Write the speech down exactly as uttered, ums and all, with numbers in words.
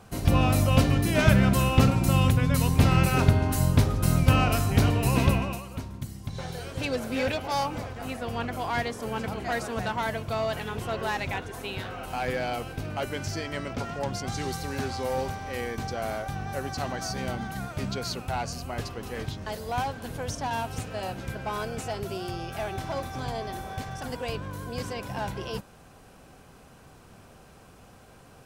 He was beautiful. He's a wonderful artist, a wonderful person with a heart of gold, and I'm so glad I got to see him. I, uh, I've been seeing him and perform since he was three years old, and uh, every time I see him, he just surpasses my expectations. I love the first halves, the, the Bonds and the Aaron Copland, and some of the great music of the eighties.